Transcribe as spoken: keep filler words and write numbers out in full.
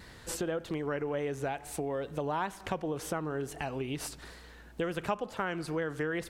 stood out to me right away is that for the last couple of summers, at least, there was a couple times where various